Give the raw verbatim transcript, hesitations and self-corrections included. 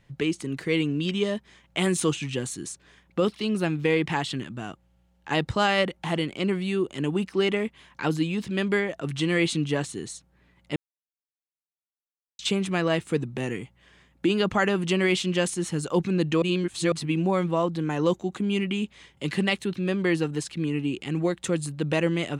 based in creating media and social justice, both things I'm very passionate about. I applied, had an interview, and a week later, I was a youth member of Generation Justice. And it's changed my life for the better. Being a part of Generation Justice has opened the door to be more involved in my local community and connect with members of this community and work towards the betterment of